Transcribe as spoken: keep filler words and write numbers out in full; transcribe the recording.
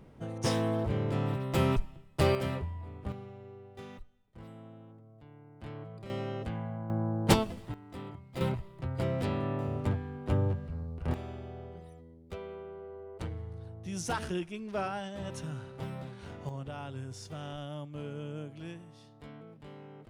Die Sache ging weiter und alles war möglich.